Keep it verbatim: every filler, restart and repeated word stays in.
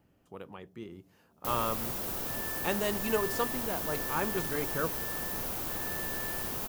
what it might be. Um, and then, you know, it's something that, like, I'm just very careful.